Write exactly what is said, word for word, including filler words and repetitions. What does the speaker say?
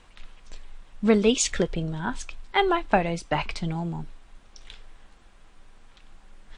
Release clipping mask, and my photo's back to normal.